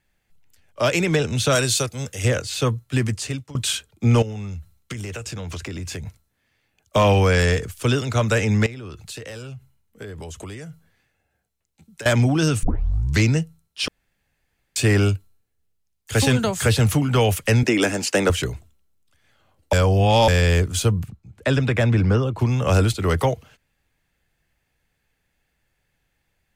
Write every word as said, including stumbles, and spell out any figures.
Og indimellem så er det sådan her, så bliver vi tilbudt nogle billetter til nogle forskellige ting. Og øh, forleden kom der en mail ud til alle øh, vores kolleger. Der er mulighed for at vinde til Christian Fuglendorf, Christian Fuglendorf anden del af hans stand-up show. Og øh, så alle dem, der gerne ville med og kunne, og havde lyst til det, var i går,